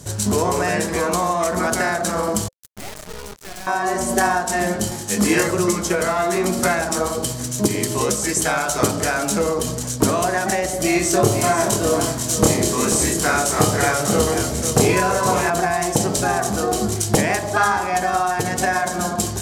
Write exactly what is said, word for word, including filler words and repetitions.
come il mio amor materno. All'estate ed io brucerò all'inferno. Ti fossi stato accanto, non avresti sofferto. Ti fossi stato accanto, io non avrei sofferto. E pagherò in eterno